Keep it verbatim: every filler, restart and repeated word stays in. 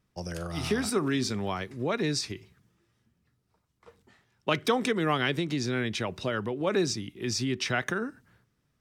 They're, uh, Here's the reason why. What is he? Like, don't get me wrong. I think he's an N H L player, but what is he? Is he a checker?